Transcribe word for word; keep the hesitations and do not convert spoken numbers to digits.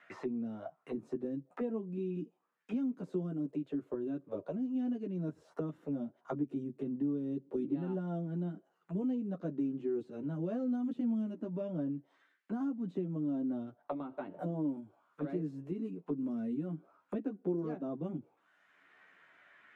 ising na incident. Pero gi iyang kasuhan ng teacher for that ba? Kanang iya na ganina stuff nga, abi kay you can do it, pwede yeah. na lang, ana. Muna yung naka-dangerous, ana. While naman siya yung mga natabangan, naabot siya yung mga na... Pamatan. Oh, which right. is dili po maayo. May tagpuro yeah. na tabang.